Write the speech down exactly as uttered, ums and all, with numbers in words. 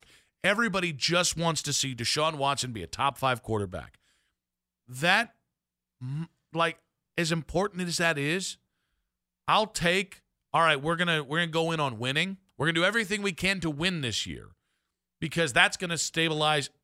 Everybody just wants to see Deshaun Watson be a top five quarterback. That, like, as important as that is, I'll take, all right, we're gonna we're gonna go in on winning. We're gonna do everything we can to win this year because that's gonna stabilize